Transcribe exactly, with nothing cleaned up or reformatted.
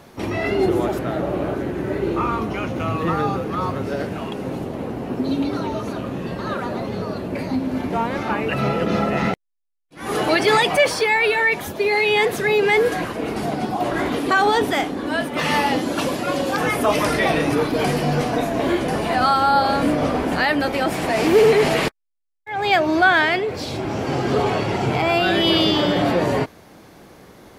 Should watch that. I'm just a loud Would you like to share your experience, Raymond? How was it? It was good. Suffocating. Um, I have nothing else to say. Currently at lunch. Hey.